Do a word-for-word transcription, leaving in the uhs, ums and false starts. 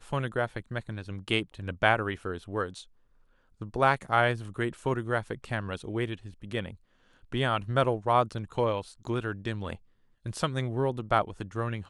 phonographic mechanism gaped in a battery for his words. The black eyes of great photographic cameras awaited his beginning. Beyond, metal rods and coils glittered dimly, and something whirled about with a droning